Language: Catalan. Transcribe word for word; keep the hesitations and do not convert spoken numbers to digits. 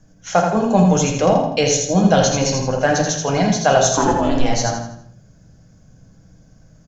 Facund compositor, és un dels més importants exponents de l'escola bolognesa.